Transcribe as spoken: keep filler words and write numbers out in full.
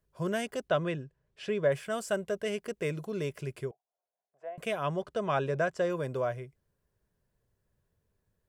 हुन हिक तमिल श्री वैष्णव संत ते हिकु तेलुगु लेखु लिख्यो, जंहिं खे आमुक्तमाल्यदा चयो वेंदो आहे।